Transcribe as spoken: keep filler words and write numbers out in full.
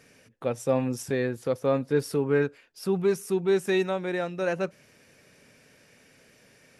कसम से, कसम से सुबह सुबह सुबह से ही ना मेरे अंदर ऐसा